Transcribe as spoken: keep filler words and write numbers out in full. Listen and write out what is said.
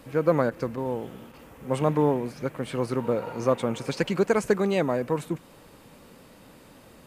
Wiadomo jak to było, można było jakąś rozróbę zacząć czy coś takiego, teraz tego nie ma, po prostu